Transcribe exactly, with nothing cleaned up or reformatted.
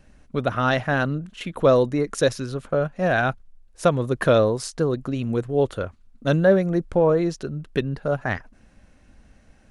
With a high hand she quelled the excesses of her hair, some of the curls still agleam with water, and knowingly poised and pinned her hat.